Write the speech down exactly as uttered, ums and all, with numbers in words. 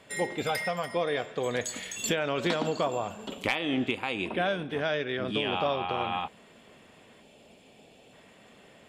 Pukki saisi tämän korjattua, niin sehän olisi ihan mukavaa. Käyntihäiriö. Käyntihäiriö on tullut autoon.